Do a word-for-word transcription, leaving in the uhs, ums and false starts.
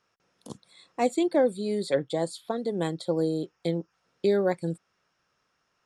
I think our views are just fundamentally in- irreconcilable.